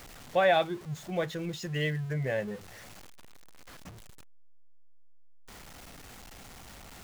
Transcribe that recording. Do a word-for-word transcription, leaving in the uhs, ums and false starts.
bayağı bir ufkum açılmıştı diyebildim yani.